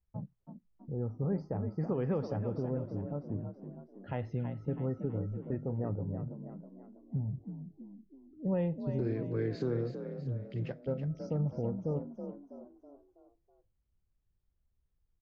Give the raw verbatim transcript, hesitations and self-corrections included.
我有时会想，其实我也是有想过这个问题，到底开心会不会是人最重要的呢？嗯，因为其实对，我也是，嗯，你讲。人生活着